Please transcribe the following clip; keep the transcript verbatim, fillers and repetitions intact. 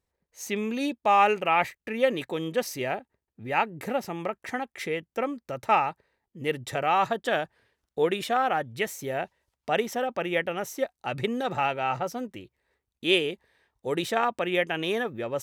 सिम्लीपाल्राष्ट्रियनिकुञ्जस्य व्याघ्रसंरक्षणक्षेत्रं तथा निर्झराः च ओडिशाराज्यस्य परिसरपर्यटनस्य अभिन्नभागाः सन्ति, ये ओडिशापर्यटनेन व्यवस्